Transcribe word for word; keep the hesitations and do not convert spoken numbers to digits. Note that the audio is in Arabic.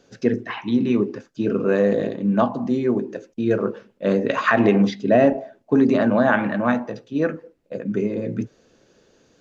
التفكير التحليلي والتفكير النقدي والتفكير حل المشكلات. كل دي أنواع من أنواع التفكير